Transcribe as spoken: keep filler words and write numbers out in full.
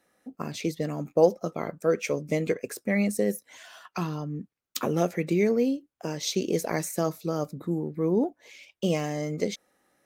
Uh, she's been on both of our virtual vendor experiences. Um, I love her dearly. Uh, she is our self-love guru, and